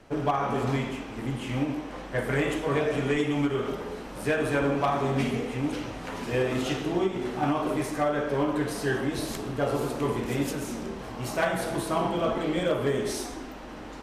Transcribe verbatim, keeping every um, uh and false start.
um barra dois mil e vinte e um, referente ao projeto de lei número zero zero um barra dois mil e vinte e um, é, institui a nota fiscal eletrônica de serviços e das outras providências, está em discussão pela primeira vez.